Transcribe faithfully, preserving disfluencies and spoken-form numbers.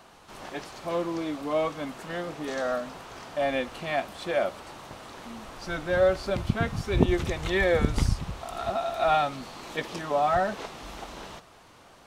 it's totally woven through here and it can't shift. So there are some tricks that you can use uh, um, if you are